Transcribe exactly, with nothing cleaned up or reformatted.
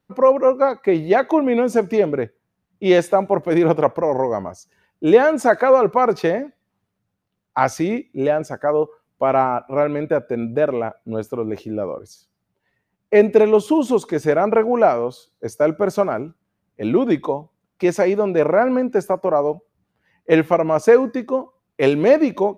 prórroga que ya culminó en septiembre y están por pedir otra prórroga más. Le han sacado al parche, ¿eh? Así le han sacado para realmente atenderla nuestros legisladores. Entre los usos que serán regulados está el personal, el lúdico, que es ahí donde realmente está atorado, el farmacéutico, el médico,